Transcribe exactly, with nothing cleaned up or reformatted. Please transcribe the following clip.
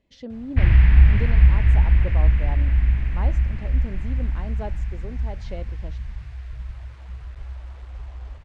Minen, in denen Erze abgebaut werden, meist unter intensivem Einsatz gesundheitsschädlicher Stoffe.